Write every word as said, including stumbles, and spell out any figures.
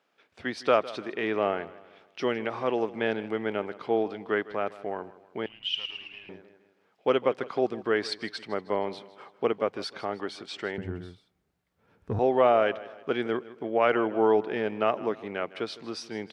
Three stops to the A line, joining a huddle of men and women on the cold and gray platform. Wind shuddering in. What about the cold embrace speaks to my bones? What about this congress of strangers? The whole ride, letting the, the wider world in, not looking up, just listening